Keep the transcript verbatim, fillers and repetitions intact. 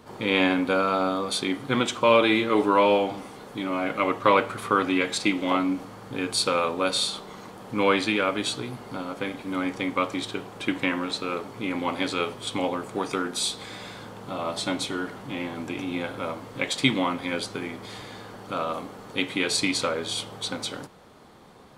And uh, let's see, image quality overall, you know, I, I would probably prefer the X T one. It's uh, less noisy, obviously. Uh, if you know anything about these two, two cameras, the E M one has a smaller four thirds uh, sensor, and the uh, X T one has the uh, A P S C size sensor.